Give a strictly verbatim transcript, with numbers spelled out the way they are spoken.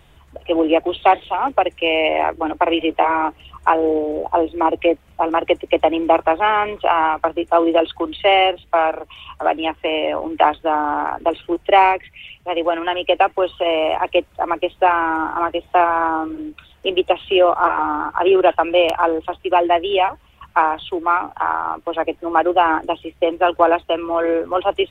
que vulgui acostar-se perquè, bueno, per visitar el, els market, el market que tenim d'artesans, eh, per gaudir dels concerts, per venir a fer un tast de, dels food trucks, és a dir, bueno, una miqueta pues, eh, aquest, amb, aquesta, amb aquesta invitació a, a viure també el festival de dia, a sumar a, pues, aquest número d'assistents del qual estem molt, molt satisfets